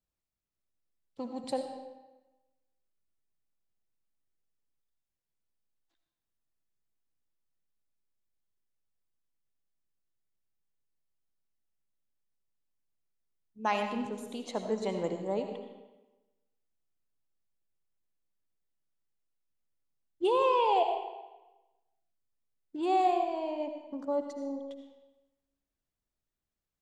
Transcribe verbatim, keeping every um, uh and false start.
तू पूछ चल। नाइनटीन फिफ्टी छब्बीस जनवरी राइट। ये ये गॉट इट।